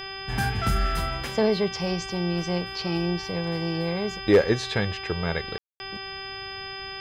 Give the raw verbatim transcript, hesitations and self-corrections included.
So has your taste in music changed over the years? Yeah, it's changed dramatically.